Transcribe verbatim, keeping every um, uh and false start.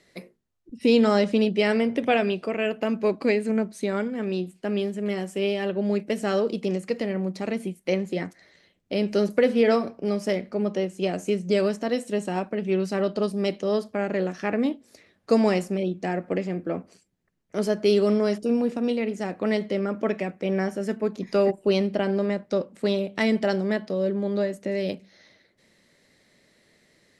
Sí, no, definitivamente para mí correr tampoco es una opción. A mí también se me hace algo muy pesado y tienes que tener mucha resistencia. Entonces prefiero, no sé, como te decía, si es- llego a estar estresada, prefiero usar otros métodos para relajarme, como es meditar, por ejemplo. O sea, te digo, no estoy muy familiarizada con el tema porque apenas hace poquito fui entrándome a to- fui adentrándome a todo el mundo este